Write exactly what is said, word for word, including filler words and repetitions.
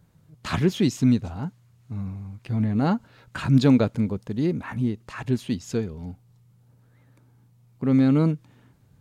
다를 수 있습니다. 어, 견해나 감정 같은 것들이 많이 다를 수 있어요. 그러면은